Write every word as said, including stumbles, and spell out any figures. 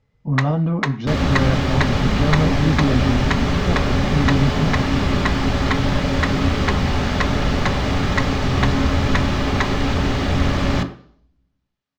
Orlando Executive Airport is a general aviation airport.